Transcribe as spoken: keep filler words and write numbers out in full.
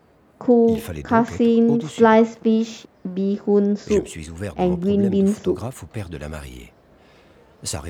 Kukasin, sliced fish, bihun soup, and green bean soup. Au père de la mariée. Ça